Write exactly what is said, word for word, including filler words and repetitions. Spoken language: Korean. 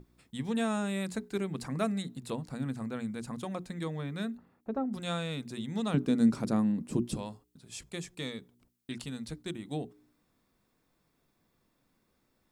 이 분야의 책들은 뭐 장단이 있죠. 당연히 장단이 있는데 장점 같은 경우에는 해당 분야에 이제 입문할 때는 가장 좋죠. 쉽게 쉽게 읽히는 책들이고